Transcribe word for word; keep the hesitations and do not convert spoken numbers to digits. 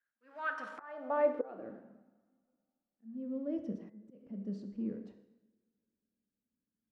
We want to find my brother." And he related how Dick had disappeared.